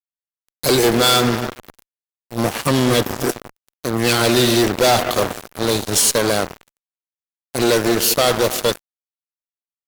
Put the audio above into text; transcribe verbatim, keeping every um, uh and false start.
الإمام محمد بن علي الباقر عليه السلام الذي صادفت